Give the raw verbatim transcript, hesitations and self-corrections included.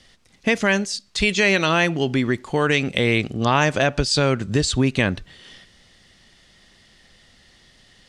Hey friends, T J and I will be recording a live episode this weekend.